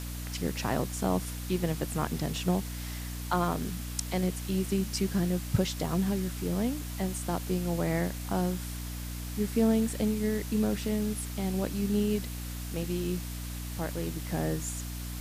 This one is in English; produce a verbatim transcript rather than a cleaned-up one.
to your child self, even if it's not intentional. Um, and it's easy to kind of push down how you're feeling and stop being aware of your feelings and your emotions and what you need, maybe partly because